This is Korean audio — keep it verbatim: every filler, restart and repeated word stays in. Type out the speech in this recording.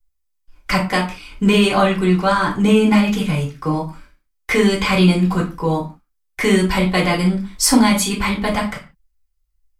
각각 네 얼굴과 네 날개가 있고 그 다리는 곧고 그 발바닥은 송아지 발바닥 같고